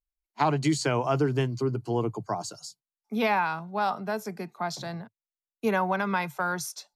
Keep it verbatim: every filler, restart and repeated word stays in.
how to do so other than through the political process? Yeah, well, that's a good question. You know, one of my first